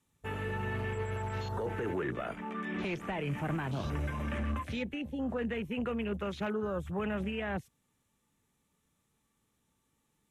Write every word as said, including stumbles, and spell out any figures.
COPE Huelva. Estar informado. siete y cincuenta y cinco minutos. Saludos, buenos días.